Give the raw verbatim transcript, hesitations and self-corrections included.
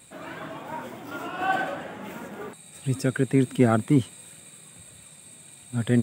श्री चक्र तीर्थ की आरती अटेंड